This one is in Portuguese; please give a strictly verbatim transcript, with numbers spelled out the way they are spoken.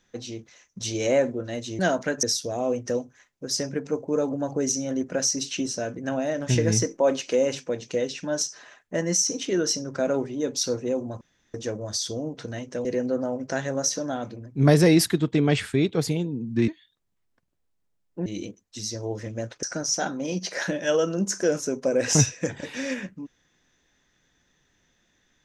de, de ego, né? De, não, para pessoal, então eu sempre procuro alguma coisinha ali para assistir, sabe? Não é, não chega a Entendi. ser podcast, podcast, mas é nesse sentido, assim, do cara ouvir, absorver alguma coisa de algum assunto, né? Então, querendo ou não, tá relacionado, né? Mas é isso que tu tem mais feito, assim, de... De desenvolvimento. Descansar a mente, cara, ela não descansa, parece.